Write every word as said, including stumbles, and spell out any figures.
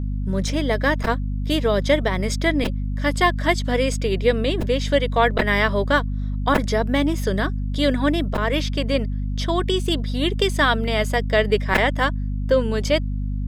मुझे लगा था कि रॉजर बैनिस्टर ने खचाखच भरे स्टेडियम में विश्व रिकॉर्ड बनाया होगा और जब मैंने सुना कि उन्होंने बारिश के दिन छोटी सी भीड़ के सामने ऐसा कर दिखाया था तो मुझे